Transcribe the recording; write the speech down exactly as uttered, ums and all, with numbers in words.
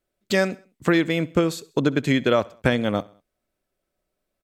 flyr Vimpus och det betyder att pengarna